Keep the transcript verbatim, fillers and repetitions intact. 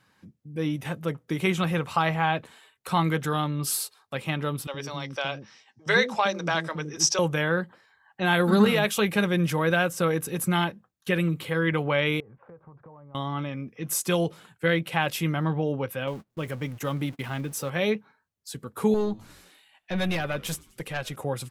they had like the occasional hit of hi-hat, conga drums, like hand drums and everything like that. Very quiet in the background, but it's still there. And I really mm-hmm. actually kind of enjoy that. So it's it's not getting carried away. It fits what's going on, and it's still very catchy, memorable without like a big drum beat behind it. So hey, super cool. And then yeah, that just the catchy chorus of